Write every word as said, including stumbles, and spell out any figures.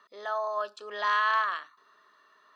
โลจุฬา